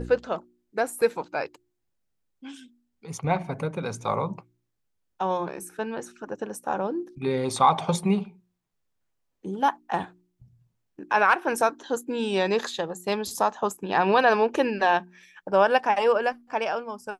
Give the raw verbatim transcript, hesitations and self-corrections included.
صفتها، ده الصفة بتاعتها. اسمها فتاة الاستعراض. اه اس- فيلم اسمه فتاة الاستعراض. لسعاد حسني. لا، انا عارفه ان سعاد حسني نخشه، بس هي مش سعاد حسني. عموما انا ممكن ادور لك عليه واقول لك عليه اول ما اوصل